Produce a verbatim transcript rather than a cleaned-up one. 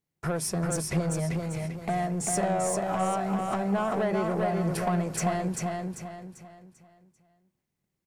person's, person's opinion. opinion. And so, and so um, I'm not ready to run in twenty ten.